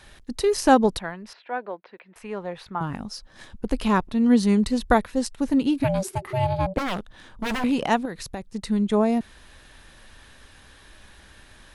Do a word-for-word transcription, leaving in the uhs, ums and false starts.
The two subalterns struggled to conceal their smiles, but the captain resumed his breakfast with an eagerness that created a doubt whether he ever expected to enjoy it.